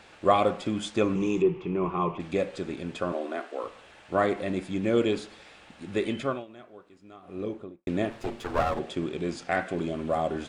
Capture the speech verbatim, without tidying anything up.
Router two still needed to know how to get to the internal network, right? And if you notice, the internal network is not locally connected to router two. It is actually on routers